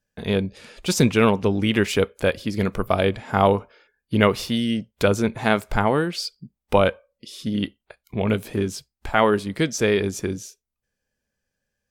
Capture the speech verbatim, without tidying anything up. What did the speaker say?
and just in general, the leadership that he's going to provide, how, you know, he doesn't have powers, but he, one of his powers, you could say, is his